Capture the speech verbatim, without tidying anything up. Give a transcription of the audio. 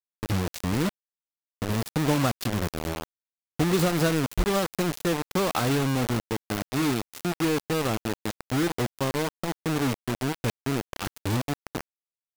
성공 맛집이거든요. 공부상사는 초등학생 때부터 아이 엄마들 때까지 티비에서 라디오에서 오빠로 상품으로 이끌고 계신